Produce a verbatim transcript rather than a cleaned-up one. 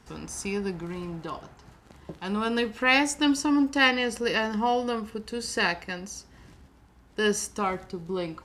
button. See the green dot. And when I press them simultaneously and hold them for two seconds, they start to blink